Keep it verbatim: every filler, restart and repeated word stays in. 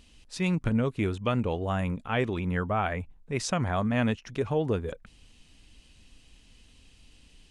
Seeing Pinocchio's bundle lying idly nearby, they somehow managed to get hold of it.